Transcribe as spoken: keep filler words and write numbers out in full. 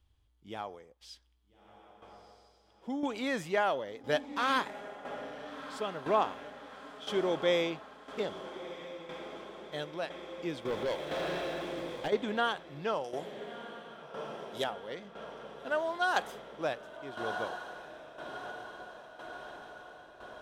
Yahweh is. Who is Yahweh that I, son of Ra, should obey him and let Israel go? I do not know Yahweh, and I will not let Israel go.